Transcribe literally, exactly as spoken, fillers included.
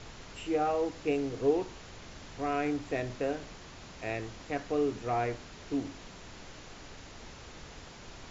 Cheow Keng Road, Prime Centre and Keppel Drive two.